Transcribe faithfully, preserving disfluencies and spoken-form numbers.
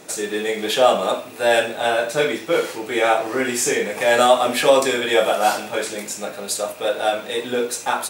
in English armour, then uh, Toby's book will be out really soon, okay, and I'll, I'm sure I'll do a video about that and post links and that kind of stuff, but um, it looks absolutely